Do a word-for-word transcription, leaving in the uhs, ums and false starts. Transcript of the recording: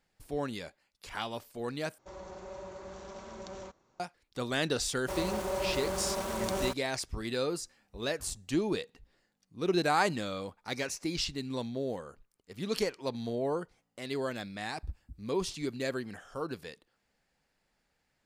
California, California, the land of surfing, chicks, and big-ass burritos. Let's do it. Little did I know, I got stationed in Lemoore. If you look at Lemoore anywhere on a map, most of you have never even heard of it.